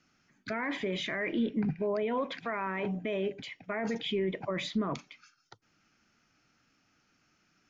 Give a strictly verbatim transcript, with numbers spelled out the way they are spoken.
Garfish are eaten boiled, fried, baked, barbecued, or smoked.